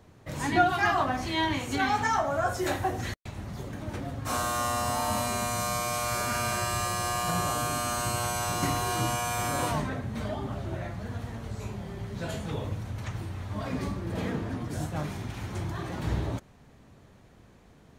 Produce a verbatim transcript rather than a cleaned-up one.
收到我现在收到我都去了。